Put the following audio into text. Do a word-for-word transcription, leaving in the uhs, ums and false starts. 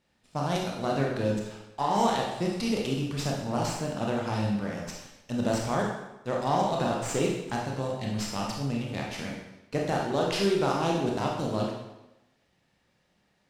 Fine leather goods, all at fifty to eighty percent less than other high-end brands. And the best part? They're all about safe, ethical, and responsible manufacturing. Get that luxury vibe without the lug...